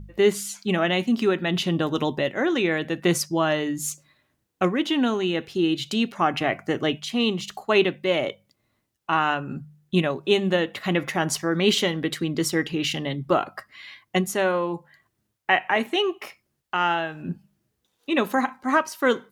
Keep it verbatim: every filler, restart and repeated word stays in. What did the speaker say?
this, you know, and I think you had mentioned a little bit earlier that this was originally a PhD project that like changed quite a bit, um, you know, in the kind of transformation between dissertation and book. And so I, I think, um, you know, for, perhaps for